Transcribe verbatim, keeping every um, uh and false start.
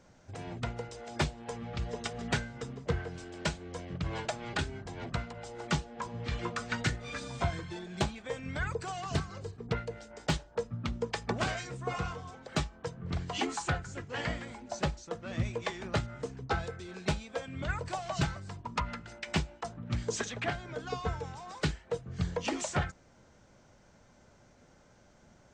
Since you came along, you said